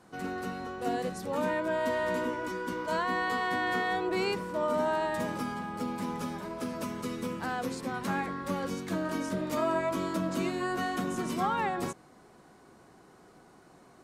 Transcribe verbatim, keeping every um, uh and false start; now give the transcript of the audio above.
But it's warmer than before. I wish my heart was cool as the morning dew, but it's as warm as